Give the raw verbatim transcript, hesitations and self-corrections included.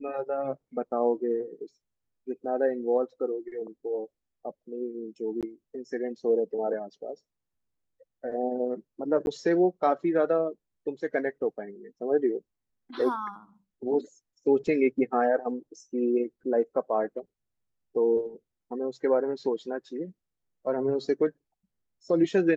जितना ज्यादा बताओगे, जितना ज्यादा इन्वॉल्व करोगे उनको अपनी जो भी इंसिडेंट्स हो रहे हैं तुम्हारे आसपास, अ, मतलब उससे वो काफी ज्यादा तुमसे कनेक्ट हो पाएंगे, समझ रही हो? लाइक हाँ। वो सोचेंगे कि हाँ यार, हम इसकी एक लाइफ का पार्ट है, तो हमें उसके बारे में सोचना चाहिए और हमें उसे कुछ सॉल्यूशन